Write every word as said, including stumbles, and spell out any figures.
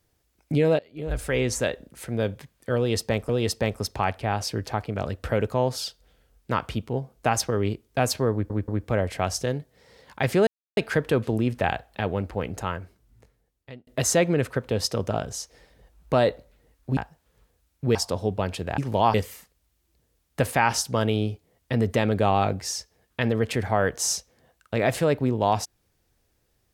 You know that you know that phrase that from the earliest bank earliest Bankless podcasts, we were talking about like protocols, not people. That's where we that's where we we, we put our trust in. I feel like, like crypto believed that at one point in time, and a segment of crypto still does, but we lost a whole bunch of that. We lost with the fast money and the demagogues and the Richard Harts. Like I feel like we lost